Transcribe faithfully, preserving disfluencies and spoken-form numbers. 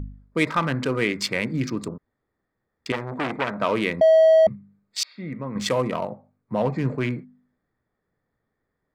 为他们这位前艺术总监桂冠导演戏梦逍遥、毛俊辉